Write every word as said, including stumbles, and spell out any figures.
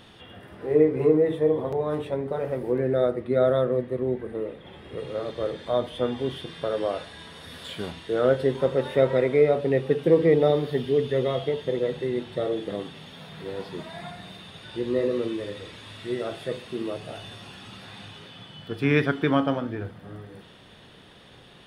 ये भीमेश्वर भगवान शंकर है, भोलेनाथ, ग्यारह रुद्र रूप है यहाँ पर। आप शंभु परिवार यहाँ से तपस्या करके अपने पितरों के नाम से जोत जगा के फिर गए थे ये चारों धाम। यहाँ से जिन्नैन मंदिर है, ये शक्ति माता है। तो ये शक्ति माता मंदिर है।